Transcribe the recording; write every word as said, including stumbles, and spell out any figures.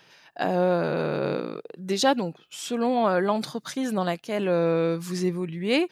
Heu, déjà donc selon, heu, l'entreprise dans laquelle, heu, vous évoluez,